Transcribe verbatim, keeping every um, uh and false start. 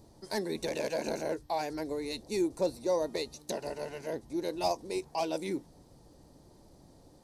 Angry, da da da da da. I'm angry at you because you're a bitch. Da da da da da. You don't love me, I love you.